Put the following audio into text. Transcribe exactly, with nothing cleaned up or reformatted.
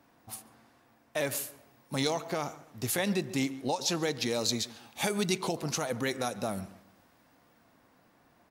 If Mallorca defended deep, lots of red jerseys, how would they cope and try to break that down?